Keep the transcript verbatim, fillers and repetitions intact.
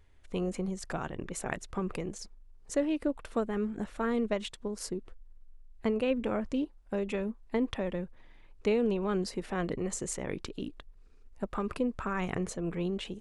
things in his garden besides pumpkins, so he cooked for them a fine vegetable soup, and gave Dorothy, Ojo, and Toto, the only ones who found it necessary to eat, a pumpkin pie and some green cheese.